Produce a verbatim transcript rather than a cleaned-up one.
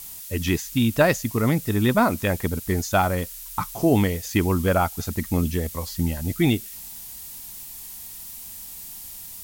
è gestita è sicuramente rilevante anche per pensare a come si evolverà questa tecnologia nei prossimi anni. Quindi